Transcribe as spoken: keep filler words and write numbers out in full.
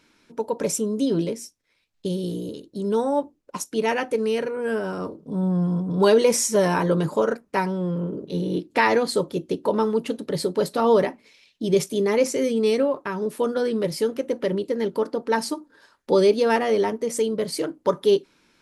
un poco prescindibles eh, y no aspirar a tener uh, muebles uh, a lo mejor tan eh, caros o que te coman mucho tu presupuesto ahora y destinar ese dinero a un fondo de inversión que te permite en el corto plazo poder llevar adelante esa inversión, porque